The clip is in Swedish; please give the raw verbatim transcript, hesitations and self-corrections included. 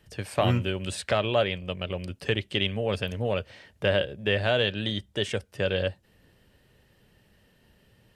Hur fan mm. du, om du skallar in dem eller om du trycker in mål sen i målet. Det, det här är lite köttigare